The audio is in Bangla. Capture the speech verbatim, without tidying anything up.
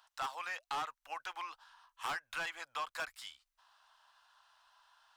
তাহলে আর পোর্টেবল হার্ড ড্রাইভের দরকার কি?